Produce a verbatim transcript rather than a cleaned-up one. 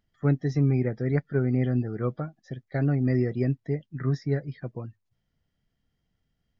Fuentes inmigratorias provinieron de Europa, Cercano y Medio Oriente, Rusia y Japón.